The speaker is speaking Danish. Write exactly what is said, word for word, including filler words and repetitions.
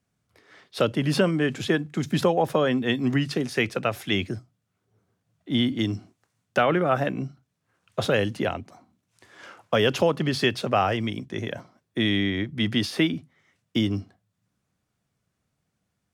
Så det er ligesom, du ser, du, vi står over for en, en retail-sektor, der er flækket i en dagligvarehandel, og så alle de andre. Og jeg tror, det vil sætte sig vare i men, det her. Øh, vi vil se en